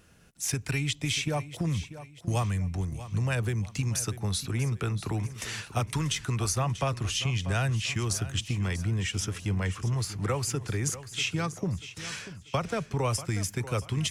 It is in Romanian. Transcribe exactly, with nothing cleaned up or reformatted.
se trăiește și acum cu oameni buni. Nu mai avem timp să construim pentru atunci când o să am patruzeci și cinci de ani și eu o să câștig mai bine și o să fie mai frumos. Vreau să trăiesc și acum. Partea proastă este că atunci